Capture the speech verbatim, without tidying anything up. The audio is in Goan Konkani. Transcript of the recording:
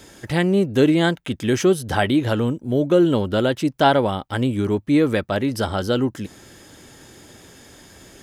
मराठ्यांनी दर्यांत कितल्योशोच धाडी घालून मोगल नौदलाचीं तारवां आनी युरोपीय वेपारी जहाजां लुटलीं.